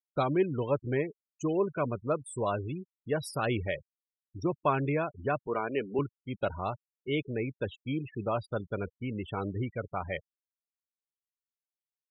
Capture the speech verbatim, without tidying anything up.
تامل لغت میں چول کا مطلب سوازی یا سائی ہے، جو پانڈیا یا پرانے ملک کی طرح ایک نئی تشکیل شدہ سلطنت کی نشاندہی کرتا ہے۔